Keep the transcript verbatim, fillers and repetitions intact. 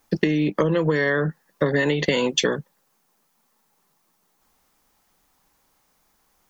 to be unaware of any danger.